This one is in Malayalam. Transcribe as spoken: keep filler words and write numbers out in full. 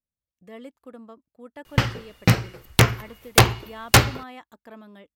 ദളിത് കുടുംബം കൂട്ടക്കൊല ചെയ്യപ്പെട്ടതിൽ അടുത്തിടെ വ്യാപകമായ അക്രമങ്ങൾ